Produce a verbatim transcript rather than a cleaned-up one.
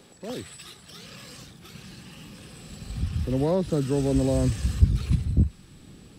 Right. Been a while since I drove on the lawn.